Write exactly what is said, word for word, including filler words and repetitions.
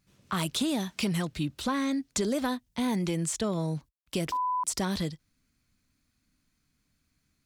IKEA can help you plan, deliver and install. Get started.